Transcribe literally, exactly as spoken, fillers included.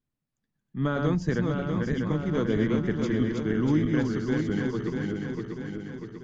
Ma Don Serafino, il confido ad aver interceduto per lui presso suo nipote.